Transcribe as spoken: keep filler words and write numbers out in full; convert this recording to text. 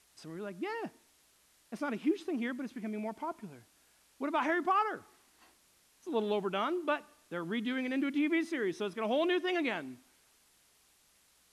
So we're like, yeah, it's not a huge thing here, but it's becoming more popular. What about Harry Potter? It's a little overdone, but they're redoing it into a T V series, so it's got a whole new thing again.